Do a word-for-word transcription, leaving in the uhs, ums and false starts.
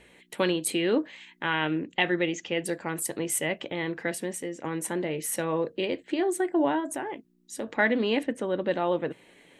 twenty-two. Um, everybody's kids are constantly sick, and Christmas is on Sunday. So it feels like a wild time. So pardon me if it's a little bit all over the